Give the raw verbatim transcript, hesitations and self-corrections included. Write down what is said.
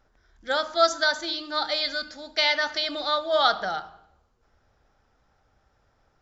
The first thing is to get him a word.